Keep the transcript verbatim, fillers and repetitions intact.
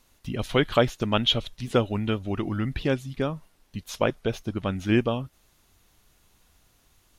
Die erfolgreichste Mannschaft dieser Runde wurde Olympiasieger, die zweitbeste gewann Silber.